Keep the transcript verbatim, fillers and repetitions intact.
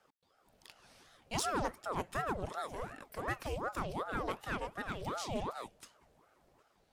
És una lectura tan avorrida que m'ha caigut el llibre a la cara per al dia següent.